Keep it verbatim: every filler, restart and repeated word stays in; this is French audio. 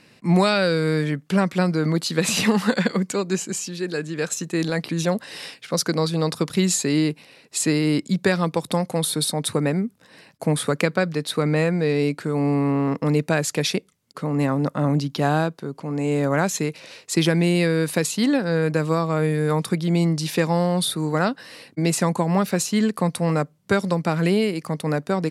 Moi, euh, j'ai plein, plein de motivations autour de ce sujet de la diversité et de l'inclusion. Je pense que dans une entreprise, c'est, c'est hyper important qu'on se sente soi-même, qu'on soit capable d'être soi-même et qu'on n'ait pas à se cacher, qu'on ait un, un handicap, qu'on ait... Voilà, c'est, c'est jamais euh, facile euh, d'avoir, euh, entre guillemets, une différence, ou, voilà, mais c'est encore moins facile quand on a peur d'en parler et quand on a peur